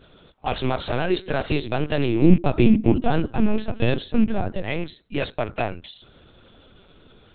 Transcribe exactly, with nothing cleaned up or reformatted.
Els mercenaris tracis van tenir un paper important en els afers entre atenencs i espartans.